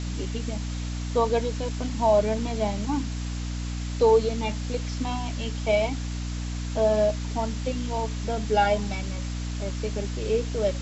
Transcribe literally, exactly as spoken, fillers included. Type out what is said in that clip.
ठीक है। तो अगर जैसे अपन हॉरर में जाए ना, तो ये नेटफ्लिक्स में एक है हॉन्टिंग ऑफ द ब्लाय मैनर ऐसे करके एक वेब